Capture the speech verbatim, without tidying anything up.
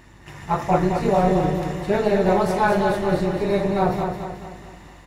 అప్పటి నుంచి వాడు చేతులకు నమస్కారం చేసుకునే శక్తి లేకుండా